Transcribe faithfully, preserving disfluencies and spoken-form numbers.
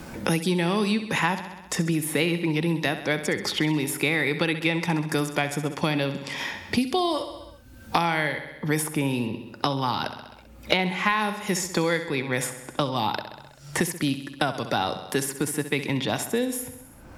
like, you know, you have to be safe, and getting death threats are extremely scary. But again, kind of goes back to the point of people are risking a lot and have historically risked a lot to speak up about this specific injustice.